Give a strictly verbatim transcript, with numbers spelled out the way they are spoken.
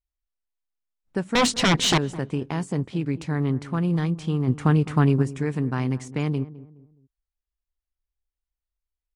The first chart shows that the S and P return in twenty nineteen and twenty twenty was driven by an expanding